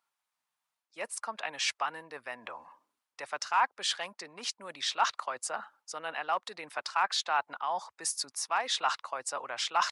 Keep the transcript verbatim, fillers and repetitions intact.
Jetzt kommt eine spannende Wendung. Der Vertrag beschränkte nicht nur die Schlachtkreuzer, sondern erlaubte den Vertragsstaaten auch, bis zu zwei Schlachtkreuzer oder Schlacht